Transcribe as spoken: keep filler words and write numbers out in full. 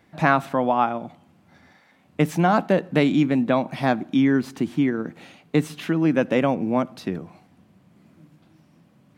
path for a while. It's not that they even don't have ears to hear. It's truly that they don't want to.